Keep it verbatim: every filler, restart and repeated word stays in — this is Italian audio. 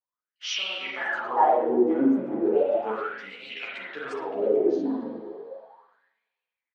Sono di particolare importanza per tutte le strutture.